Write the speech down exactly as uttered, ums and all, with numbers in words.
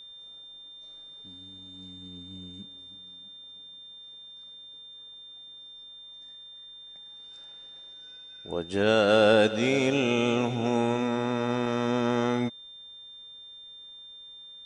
وجادلهم